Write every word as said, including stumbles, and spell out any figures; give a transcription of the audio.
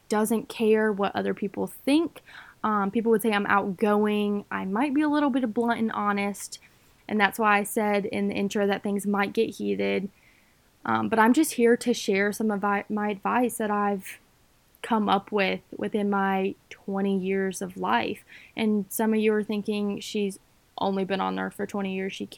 doesn't care what other people think. Um, people would say I'm outgoing. I might be a little bit blunt and honest. And that's why I said in the intro that things might get heated. Um, but I'm just here to share some of my, my advice that I've come up with within my twenty years of life. And some of you are thinking, she's only been on there for twenty years. She